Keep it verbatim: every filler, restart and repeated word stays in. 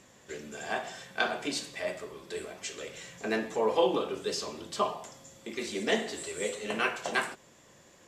in there. Uh, a piece of paper will do actually, and then pour a whole load of this on the top, because you're meant to do it in an napkin.